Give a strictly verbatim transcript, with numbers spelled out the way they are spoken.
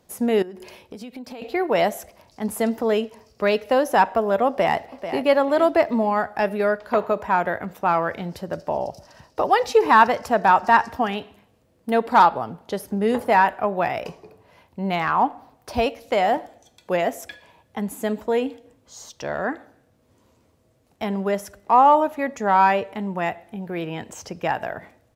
smooth is you can take your whisk and simply break those up a little bit. You get a little bit more of your cocoa powder and flour into the bowl. But once you have it to about that point, no problem, just move that away. Now, take the whisk and simply stir and whisk all of your dry and wet ingredients together.